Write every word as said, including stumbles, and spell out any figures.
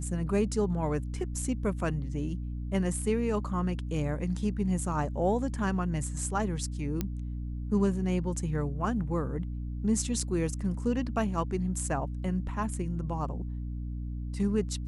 and a great deal more with tipsy profundity and a serio-comic air, and keeping his eye all the time on Missus Sliderskew, who was unable to hear one word, Mister Squeers concluded by helping himself and passing the bottle, to which